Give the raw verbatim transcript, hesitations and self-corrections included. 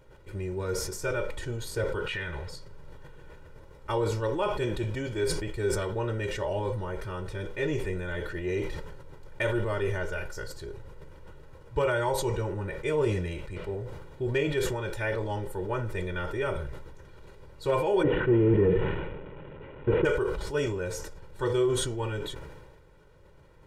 me was to set up two separate channels. I was reluctant to do this because I want to make sure all of my content, anything that I create, everybody has access to. But I also don't want to alienate people who may just want to tag along for one thing and not the other. So I've always created a separate playlist for those who wanted to